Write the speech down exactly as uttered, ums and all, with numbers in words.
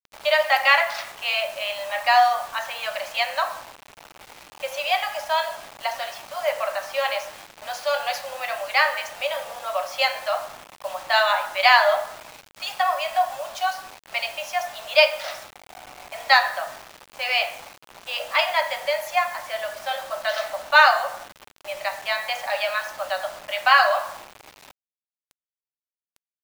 Quiero destacar que el mercado ha seguido creciendo, que si bien lo que son las solicitudes de exportaciones no, son, no es un número muy grande, es menos de un uno por ciento, como estaba esperado, sí estamos viendo muchos beneficios indirectos. En tanto, se ve que hay una tendencia hacia lo que son los contratos postpago, mientras que antes había más contratos prepago.